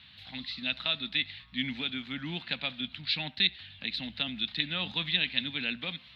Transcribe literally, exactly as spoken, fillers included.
Frank Sinatra, doté d'une voix de velours capable de tout chanter avec son timbre de ténor, revient avec un nouvel album